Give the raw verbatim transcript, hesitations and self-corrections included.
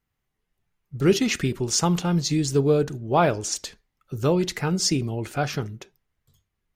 British people sometimes use the word "whilst", though it can seem old-fashioned.